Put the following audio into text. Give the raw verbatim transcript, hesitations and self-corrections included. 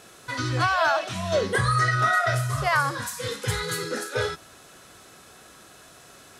啊，这样。